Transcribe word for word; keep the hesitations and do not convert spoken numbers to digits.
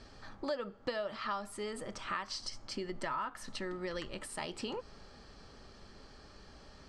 little boat houses attached to the docks, which are really exciting.